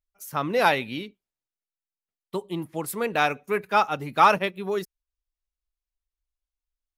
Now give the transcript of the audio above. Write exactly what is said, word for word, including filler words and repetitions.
सामने आएगी तो इन्फोर्समेंट डायरेक्टरेट का अधिकार है कि वो